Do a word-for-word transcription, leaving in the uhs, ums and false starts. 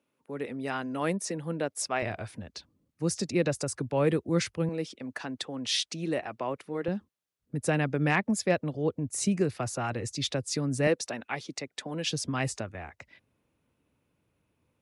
wurde im Jahr neunzehnhundertzwei eröffnet. Wusstet ihr, dass das Gebäude ursprünglich im Kanton Stiele erbaut wurde? Mit seiner bemerkenswerten roten Ziegelfassade ist die Station selbst ein architektonisches Meisterwerk.